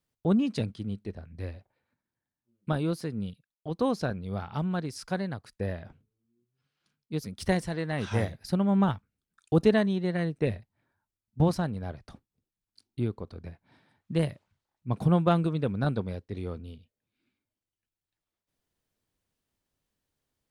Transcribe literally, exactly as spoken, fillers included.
お兄ちゃん気に入ってたんで、まあ、要するに、お父さんにはあんまり好かれなくて、要するに期待されないで、はい。そのままお寺に入れられて、坊さんになれということで。で、まあ、この番組でも何度もやってるように